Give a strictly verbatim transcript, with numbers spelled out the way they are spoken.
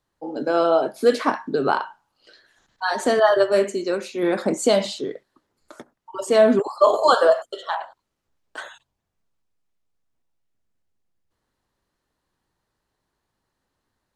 我们的资产，对吧？啊，现在的问题就是很现实，我们现在如何获得资产？